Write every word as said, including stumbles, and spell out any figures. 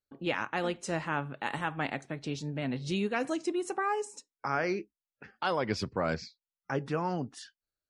yeah, I like to have have my expectations managed. Do you guys like to be surprised? I I like a surprise. I don't.